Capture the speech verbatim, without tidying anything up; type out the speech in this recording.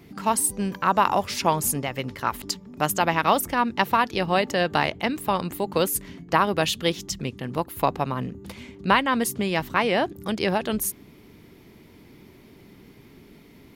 Kosten, aber auch Chancen der Windkraft. Was dabei herauskam, erfahrt ihr heute bei M V im Fokus. Darüber spricht Mecklenburg-Vorpommern. Mein Name ist Mirja Freie und ihr hört uns